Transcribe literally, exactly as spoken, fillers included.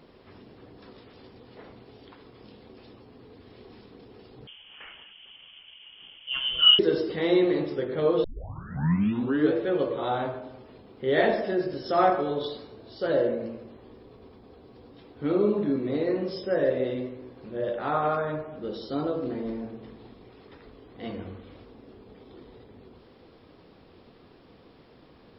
Jesus came into the coast of Philippi. He asked his disciples, saying, "Whom do men say that I, the Son of Man, am?"